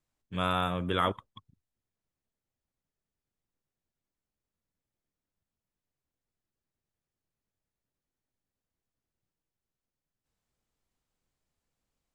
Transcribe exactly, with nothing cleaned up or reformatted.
ما بيلعبوا.